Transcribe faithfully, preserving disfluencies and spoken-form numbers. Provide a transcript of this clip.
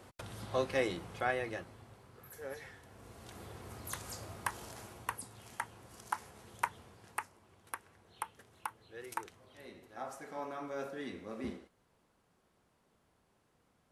Okay, try again. Okay. Very good. Okay, obstacle number three will be